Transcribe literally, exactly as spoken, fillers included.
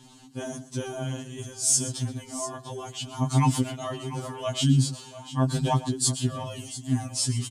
that uh, is attending our election? How confident are you that our elections are conducted securely and safely?